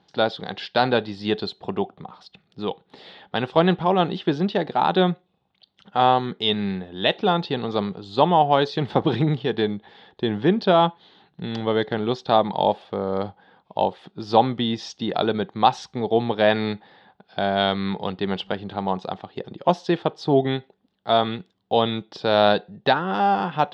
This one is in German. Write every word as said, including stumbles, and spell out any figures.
Dienstleistung, ein standardisiertes Produkt machst. So, meine Freundin Paula und ich, wir sind ja gerade ähm, in Lettland, hier in unserem Sommerhäuschen, verbringen hier den, den Winter, mh, weil wir keine Lust haben auf, äh, auf Zombies, die alle mit Masken rumrennen, ähm, und dementsprechend haben wir uns einfach hier an die Ostsee verzogen. Ähm, und äh, da hat